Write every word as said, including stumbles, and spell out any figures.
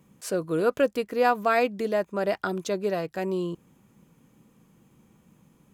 सगळ्यो प्रतिक्रिया वायट दिल्यात मरे आमच्या गिरायकांनी.